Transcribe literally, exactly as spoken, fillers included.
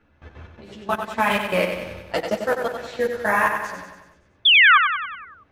If you want to try and get a different look to your cracks,